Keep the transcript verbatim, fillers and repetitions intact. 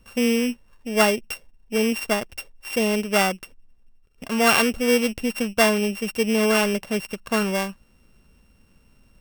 clean, white, windswept, sand-rubbed. A more unpolluted piece of bone existed nowhere on the coast of Cornwall.